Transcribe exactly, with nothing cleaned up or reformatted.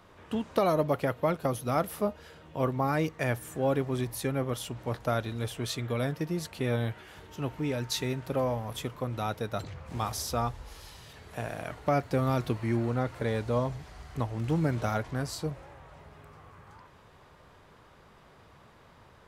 tutta la roba che ha qua il Chaos Dwarf ormai è fuori posizione per supportare le sue single entities, che sono qui al centro circondate da massa. Eh, parte un altro più una, credo. No, un Doom and Darkness.